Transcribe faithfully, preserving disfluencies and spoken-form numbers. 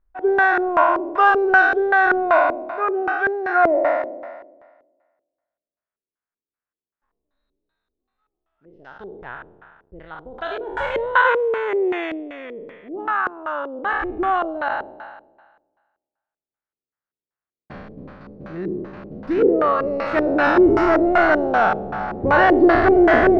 Per la bocca di wow, ma gol! Dio, che bellissima! Pareggio